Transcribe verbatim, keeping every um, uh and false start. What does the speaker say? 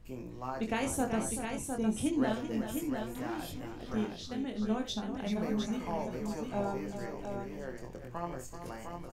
begeistert, dass, dass den Kindern, den Kindern die Stämme in Deutschland einfach